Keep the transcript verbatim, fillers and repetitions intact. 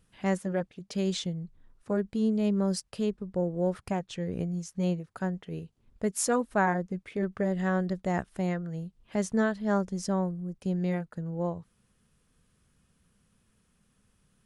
has a reputation for being a most capable wolf catcher in his native country, but so far the purebred hound of that family has not held his own with the American wolf.